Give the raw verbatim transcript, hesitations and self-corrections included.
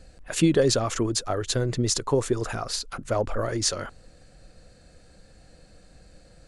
A few days afterwards, I returned to Mister Caulfield House at Valparaiso.